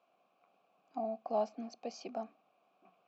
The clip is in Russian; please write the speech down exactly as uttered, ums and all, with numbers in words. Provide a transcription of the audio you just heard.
о классно спасибо